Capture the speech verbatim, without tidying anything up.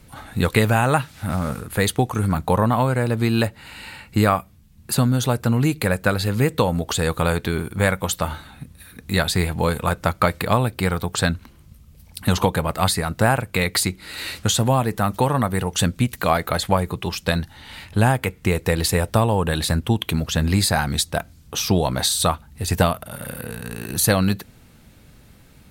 jo keväällä Facebook-ryhmän koronaoireileville ja se on myös laittanut liikkeelle tällaisen vetoomuksen, joka löytyy verkosta ja siihen voi laittaa kaikki allekirjoituksen, jos kokevat asian tärkeäksi, jossa vaaditaan koronaviruksen pitkäaikaisvaikutusten lääketieteellisen ja taloudellisen tutkimuksen lisäämistä Suomessa. Ja sitä, se on nyt